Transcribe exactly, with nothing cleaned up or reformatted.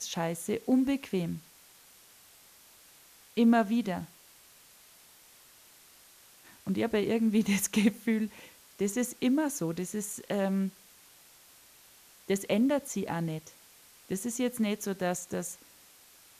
scheiße unbequem. Immer wieder. Und ich habe irgendwie das Gefühl, das ist immer so, das ist, ähm, das ändert sich auch nicht. Das ist jetzt nicht so, dass das